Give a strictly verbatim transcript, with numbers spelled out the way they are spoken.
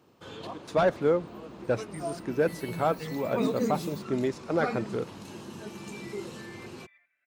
Ich bezweifle, dass dieses Gesetz in Karlsruhe als verfassungsgemäß anerkannt wird.